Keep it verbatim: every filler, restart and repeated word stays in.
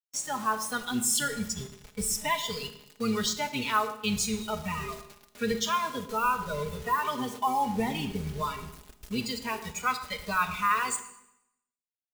still have some uncertainty, especially when we're stepping out into a battle. For the child of God, though, the battle has already been won. We just have to trust that God has